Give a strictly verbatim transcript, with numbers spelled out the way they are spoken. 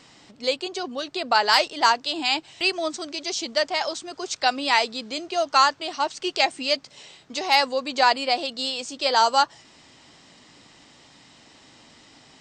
लेकिन जो मुल्क के बालाई इलाके हैं, प्री मानसून की जो शिद्दत है उसमें कुछ कमी आएगी। दिन के औकात में हफ्स की कैफियत जो है वो भी जारी रहेगी। इसी के अलावा